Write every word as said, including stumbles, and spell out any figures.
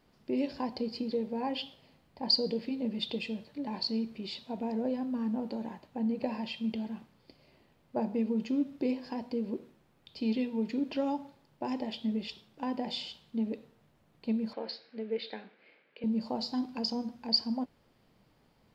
به خط تیره وجد تصادفی نوشته شد لحظه پیش و برایم معنا دارد و نگهش می‌دارم و به وجود به خط و... تیره وجود را بعدش نوشت بعدش نو... که می‌خواست نوشتم که می‌خواستم از آن از همان